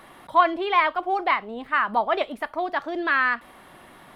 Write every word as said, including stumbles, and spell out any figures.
คนที่แล้วก็พูดแบบนี้ค่ะบอกว่าเดี๋ยวอีกสักครู่จะขึ้นมา